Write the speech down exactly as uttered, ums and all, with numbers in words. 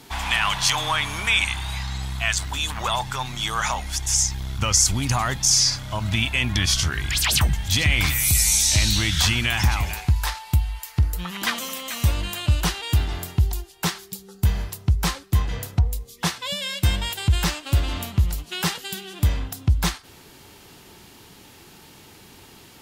Now join me as we welcome your hosts, the sweethearts of the industry, James and Regina Howell.